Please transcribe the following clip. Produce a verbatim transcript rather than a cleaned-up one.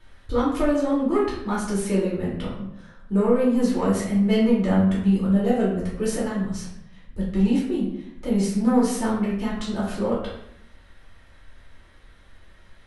Plump for his own good, Master Sele went on, lowering his voice and bending down to be on a level with Chrysolamus. But believe me, there is no sounder captain afloat.